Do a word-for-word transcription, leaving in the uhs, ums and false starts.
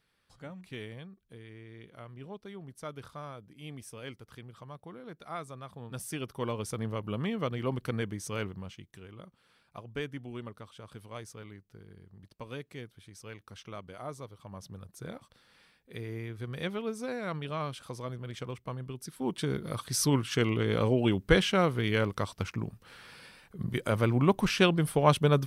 גם? כן, האמירות היו מצד אחד, אם ישראל תתחיל מלחמה כוללת, אז אנחנו נסיר את כל הרסנים והבלמים, ואני לא מקנה בישראל במה שיקרה לה. הרבה דיבורים על כך שהחברה הישראלית מתפרקת, ושישראל כשלה בעזה וחמאס מנצח. ומעבר לזה, האמירה שחזרה נדמה לי שלוש פעמים ברציפות, שהחיסול של ארורי הוא פשע, ויהיה על כך תשלום. אבל הוא לא קושר במפורש בין הדברים.